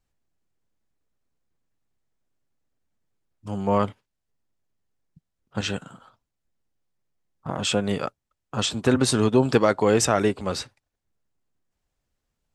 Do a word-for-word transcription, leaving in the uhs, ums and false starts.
امال. عشان عشان ي... عشان تلبس الهدوم تبقى كويسة عليك مثلا.